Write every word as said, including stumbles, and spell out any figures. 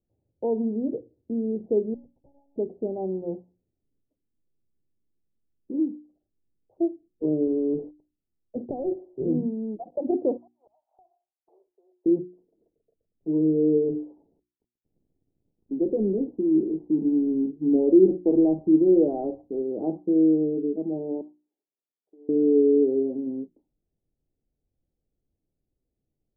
o vivir y seguir reflexionando. Mm, sí, pues esta es sí. mm, bastante profunda. Sí, pues depende si, si morir por las ideas eh, hace, digamos, eh,